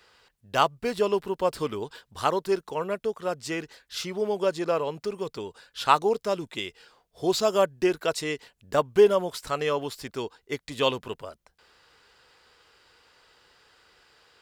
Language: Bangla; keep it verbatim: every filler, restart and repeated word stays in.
ডাব্বে জলপ্রপাত হল ভারতের কর্ণাটক রাজ্যের শিবমোগা জেলার অন্তর্গত সাগর তালুকে হোসাগাড্ডের কাছে ডাব্বে নামক স্থানে অবস্থিত একটি জলপ্রপাত।